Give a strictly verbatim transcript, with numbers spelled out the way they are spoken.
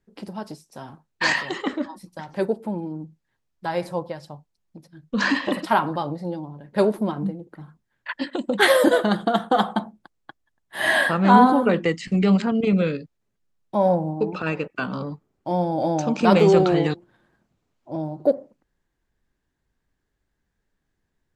기도 하지, 진짜. 맞아. 아, 진짜. 배고픔, 나의 적이야, 적. 진짜. 그래서 잘 안 봐, 음식 영화를. 배고프면 안 되니까. 다음에 홍콩 갈 아, 때 중경 산림을 꼭 어, 봐야겠다. 어. 어, 어. 청킹 맨션 가려면. 나도, 어, 꼭